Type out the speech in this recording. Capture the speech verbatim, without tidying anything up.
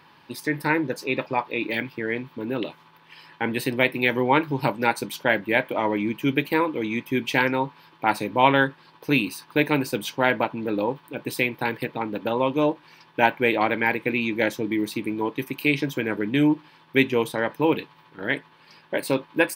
Eastern Time. That's eight o'clock a m here in Manila. I'm just inviting everyone who have not subscribed yet to our YouTube account or YouTube channel, Pasay Baller. Please click on the subscribe button below. At the same time, hit on the bell logo. That way, automatically, you guys will be receiving notifications whenever new videos are uploaded. All right. All right. So let's